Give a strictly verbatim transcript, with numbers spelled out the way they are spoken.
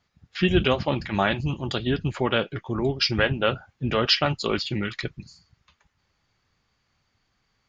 Viele Dörfer und Gemeinden unterhielten vor der „ökologischen Wende“ in Deutschland solche Müllkippen.